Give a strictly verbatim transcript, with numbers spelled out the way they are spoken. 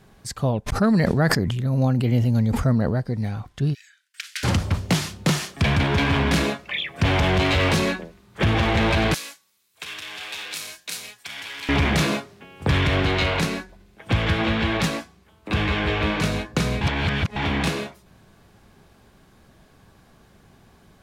It's called permanent record. You don't want to get anything on your permanent record now, do you?